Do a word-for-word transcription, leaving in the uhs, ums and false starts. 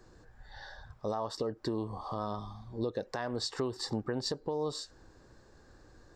Allow us, Lord, to uh, look at timeless truths and principles